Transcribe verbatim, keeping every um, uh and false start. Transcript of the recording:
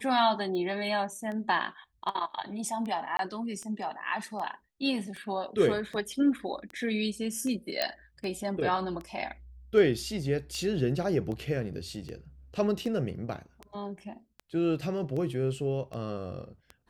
重要的，你认为要先把啊、你想表达的东西先表达出来，意思说说对说清楚。至于一些细节，可以先不对要那么 care。对，细节其实人家也不 care 你的细节的，他们听得明白的，OK。就是他们不会觉得说，呃，